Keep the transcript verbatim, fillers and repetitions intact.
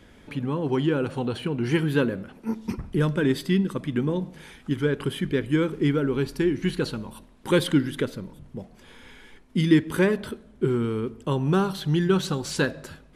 Rapidement envoyé à la fondation de Jérusalem. Et en Palestine, rapidement, il va être supérieur et il va le rester jusqu'à sa mort, presque jusqu'à sa mort. Bon. Il est prêtre euh, en mars mille neuf cent sept.